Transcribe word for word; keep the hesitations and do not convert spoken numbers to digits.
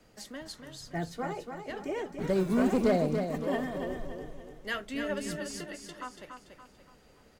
Masters. That's right. That's right. Yeah. They did. They rule the day. Now, do you have a specific topic